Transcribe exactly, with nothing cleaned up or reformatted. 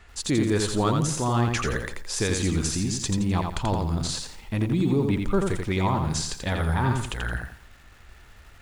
"Let's do this one sly trick," says Ulysses to Neoptolemus, "and we will be perfectly honest ever after."